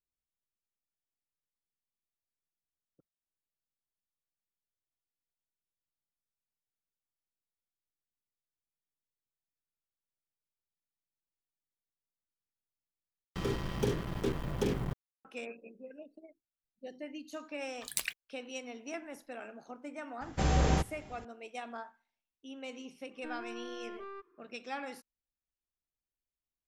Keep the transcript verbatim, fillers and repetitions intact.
Que yo no sé, yo te he dicho que, que viene el viernes, pero a lo mejor te llamo antes, yo no sé cuando me llama y me dice que va a venir, porque claro, es